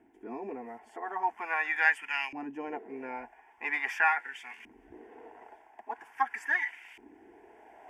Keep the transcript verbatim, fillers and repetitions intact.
film, and I'm uh, sort of hoping uh, you guys would uh, want to join up and uh, maybe get shot or something. What the fuck is that?